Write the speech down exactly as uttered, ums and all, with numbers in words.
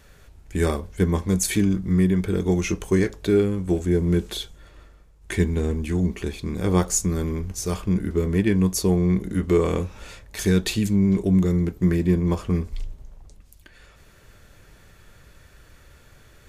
Ja, wir machen jetzt viel medienpädagogische Projekte, wo wir mit Kindern, Jugendlichen, Erwachsenen Sachen über Mediennutzung, über kreativen Umgang mit Medien machen.